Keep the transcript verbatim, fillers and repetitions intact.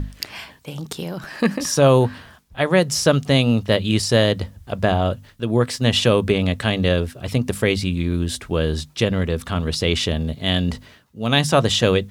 Thank you. So I read something that you said about the works in this show being a kind of, I think the phrase you used was generative conversation. And when I saw the show, it